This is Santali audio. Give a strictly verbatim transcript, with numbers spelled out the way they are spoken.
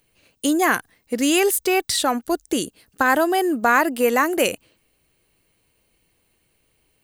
ᱤᱧᱟᱹᱜ ᱨᱤᱭᱮᱞ ᱮᱥᱴᱮᱴ ᱥᱚᱢᱯᱚᱛᱛᱤ ᱯᱟᱨᱚᱢᱮᱱ ᱵᱟᱨ ᱜᱮᱞᱟᱝ ᱨᱮ